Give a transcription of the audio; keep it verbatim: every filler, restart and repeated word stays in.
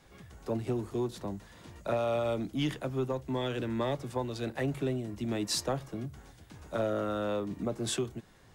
dan heel groot dan. Uh, hier hebben we dat maar in de mate van, er zijn enkelingen die met iets starten. Uh, met een soort